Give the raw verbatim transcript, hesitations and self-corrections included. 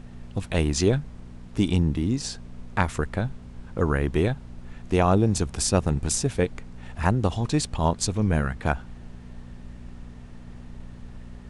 of Asia, the Indies, Africa, Arabia, the islands of the southern Pacific, and the hottest parts of America.